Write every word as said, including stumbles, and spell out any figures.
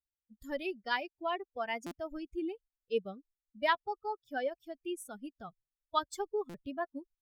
ଯୁଦ୍ଧରେ ଗାଏକ୍ୱାଡ଼ ପରାଜିତ ହୋଇଥିଲେ ଏବଂ ବ୍ୟାପକ କ୍ଷୟକ୍ଷତି ସହିତ ପଛକୁ ହଟିବାକୁ